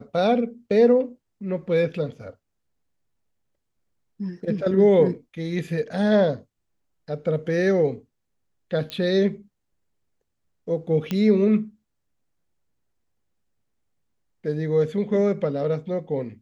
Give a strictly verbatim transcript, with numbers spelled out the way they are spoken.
par, pero no puedes lanzar. Es algo que dice, ah, atrapé o caché o cogí un... Te digo, es un juego de palabras, ¿no? Con,